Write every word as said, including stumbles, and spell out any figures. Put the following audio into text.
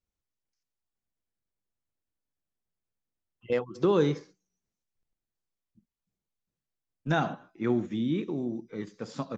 É os dois. Não, eu vi o. Eles tá só-